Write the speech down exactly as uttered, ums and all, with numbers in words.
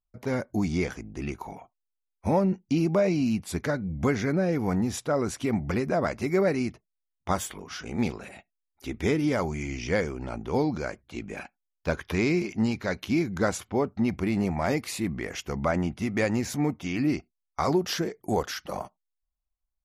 куда-то уехать далеко. Он и боится, как бы жена его не стала с кем бледовать, и говорит: «Послушай, милая, теперь я уезжаю надолго от тебя, так ты никаких господ не принимай к себе, чтобы они тебя не смутили, а лучше вот что.